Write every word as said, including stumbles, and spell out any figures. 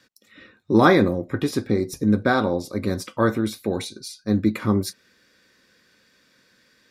Lionel participates in the battles against Arthur's forces and becomes